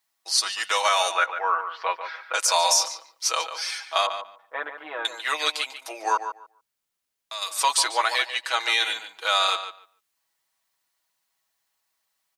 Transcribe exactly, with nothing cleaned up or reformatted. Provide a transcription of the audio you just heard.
so you know how all that works. So that's awesome. So, um, and again, you're looking for uh, folks that want to have you come in and uh,